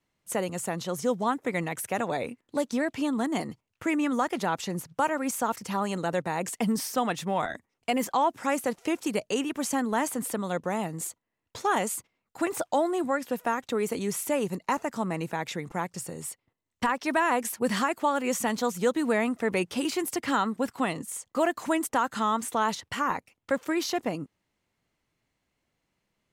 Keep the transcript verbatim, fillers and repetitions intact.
Setting essentials you'll want for your next getaway, like European linen, premium luggage options, buttery soft Italian leather bags, and so much more. And is all priced at fifty to eighty percent less than similar brands. Plus, Quince only works with factories that use safe and ethical manufacturing practices. Pack your bags with high-quality essentials you'll be wearing for vacations to come with Quince. Go to quince.com slash pack for free shipping.